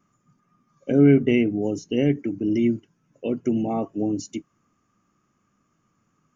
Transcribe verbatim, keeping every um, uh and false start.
Every day was there to be lived or to mark one's departure.